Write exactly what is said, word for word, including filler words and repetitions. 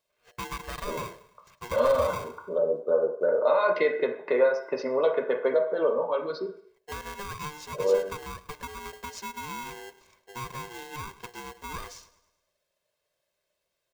Ah, claro, claro, claro. Ah, que, que, que, gas- que simula que te pega pelo, ¿no? Algo así. Bueno,